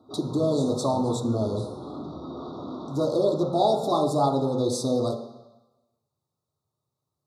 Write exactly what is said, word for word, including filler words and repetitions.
Today, and it's almost May, the, air, the ball flies out of there, they say, like